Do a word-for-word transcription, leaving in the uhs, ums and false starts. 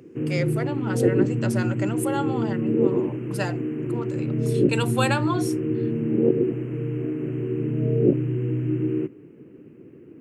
que fuéramos a hacer una cita, o sea, no- que no fuéramos al mismo, o sea, ¿cómo te digo? Que no fuéramos